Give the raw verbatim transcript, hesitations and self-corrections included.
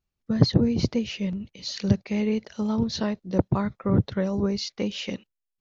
Busway station is located alongside the Park Road railway station.